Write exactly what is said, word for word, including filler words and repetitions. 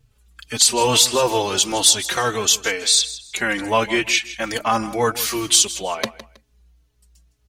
Its lowest level is mostly cargo space, carrying luggage and the onboard food supply.